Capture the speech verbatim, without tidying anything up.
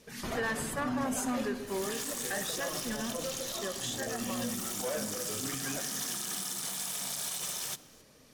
Place Saint-Vincent de Paul à Châtillon-sur-Chalaronne.